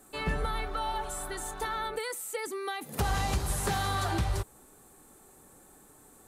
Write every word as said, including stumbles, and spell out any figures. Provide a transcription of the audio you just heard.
My voice this time, this is my fight song.